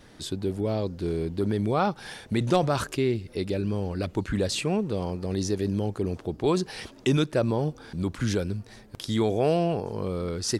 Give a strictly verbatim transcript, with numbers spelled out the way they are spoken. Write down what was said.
Ce devoir de, de mémoire, mais d'embarquer également la population dans, dans les événements que l'on propose, et notamment nos plus jeunes, qui auront euh, cette